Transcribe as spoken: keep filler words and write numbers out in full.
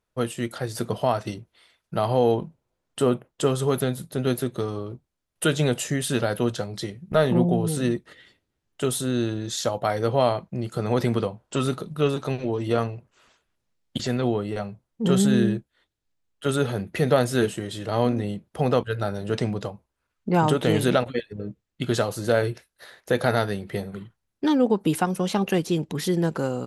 会去开始这个话题，然后就就是会针针对这个最近的趋势来做讲解。那你如果哦，是就是小白的话，你可能会听不懂，就是跟就是跟我一样，以前的我一样，就嗯，是就是很片段式的学习，然后你碰到比较难的你就听不懂，你就等于是了解。浪费了一个小时在在看他的影片而已。那如果比方说像最近不是那个